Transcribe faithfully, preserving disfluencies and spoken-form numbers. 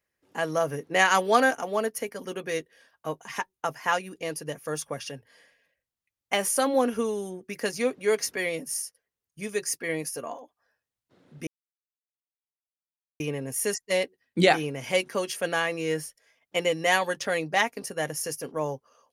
I love it. Now I wanna I wanna take a little bit of ho of how you answered that first question. As someone who because your your experience, you've experienced it all. Be being an assistant, Yeah. being a head coach for nine years, and then now returning back into that assistant role.